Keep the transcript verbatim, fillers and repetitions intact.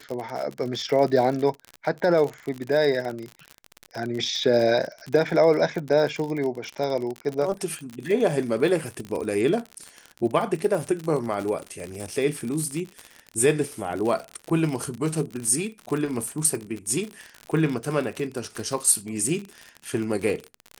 فببقى مش راضي عنه حتى لو في البداية يعني يعني مش ده في الأول والآخر ده شغلي وبشتغل وكده. انت في البداية هي المبالغ هتبقى قليلة، وبعد كده هتكبر مع الوقت. يعني هتلاقي الفلوس دي زادت مع الوقت، كل ما خبرتك بتزيد، كل ما فلوسك بتزيد، كل ما تمنك انت كشخص بيزيد في المجال.